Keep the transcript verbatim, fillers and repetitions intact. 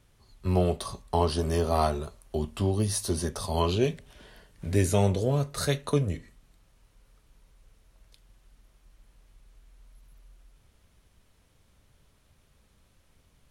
montre en général aux touristes étrangers des endroits très connus.